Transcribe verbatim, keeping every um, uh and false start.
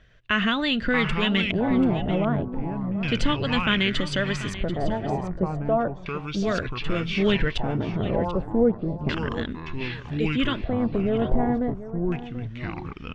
I highly encourage women or men alike to talk with a financial services professional to start work to avoid retirement hunger before you encounter them. If you don't plan for your retirement,